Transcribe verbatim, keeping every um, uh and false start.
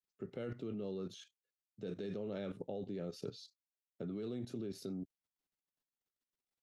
prepared to acknowledge that they don't have all the answers, and willing to listen